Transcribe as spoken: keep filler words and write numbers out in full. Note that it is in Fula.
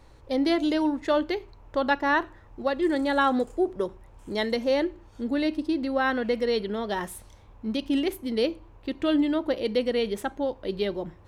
e nder lewru colte to Dakar waɗino ñalawma ɓuɓɗo ñande heen ngulekiki diwano degré ji nogas ndeki lesdi nde ki tolnino ko e degré ji sappo e jeegom